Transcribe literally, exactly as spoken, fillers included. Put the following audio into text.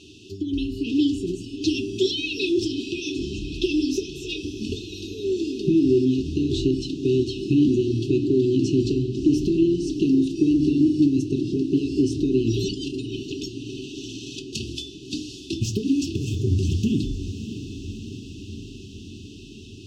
Ponen felices que tienen sorpresas que nos hacen ¡bum! Muy bonito, Shechipech, Grindan, Peco, Yitzhaya. Historias que nos cuentan nuestra propia historia. Historias para compartir.